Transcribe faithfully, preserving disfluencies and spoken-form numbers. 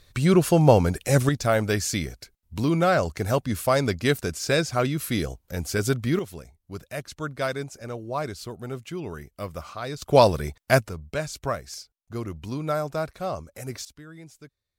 beautiful moment every time they see it. Blue Nile can help you find the gift that says how you feel and says it beautifully, with expert guidance and a wide assortment of jewelry of the highest quality at the best price. Go to Blue Nile dot com and experience the